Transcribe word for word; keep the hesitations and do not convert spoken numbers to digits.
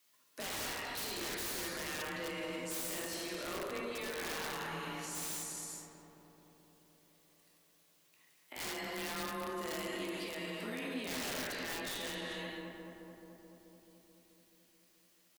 back to your surroundings as you open your eyes. And know that you can bring your attention